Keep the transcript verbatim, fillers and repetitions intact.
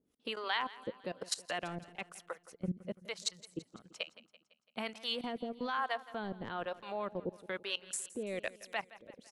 He laughed at ghosts that aren't experts in efficiency hunting, and he has a lot of fun out of mortals for being scared of specters.